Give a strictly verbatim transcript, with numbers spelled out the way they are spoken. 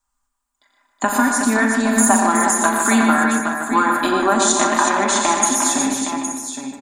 The first European settlers of Freeburg were of English and Irish ancestry.